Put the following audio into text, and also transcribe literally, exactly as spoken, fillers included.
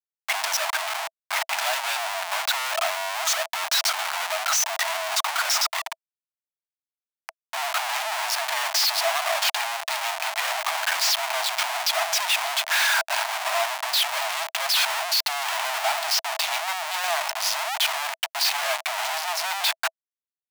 sind und bisher gewesen sind.